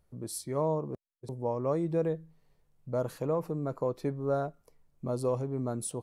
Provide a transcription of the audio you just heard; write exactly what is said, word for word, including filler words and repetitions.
بسیار بسیار والایی داره، برخلاف مکاتب و مذاهب منسوخ